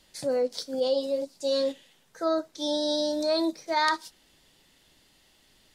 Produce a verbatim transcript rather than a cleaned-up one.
for creative thing, cooking and craft.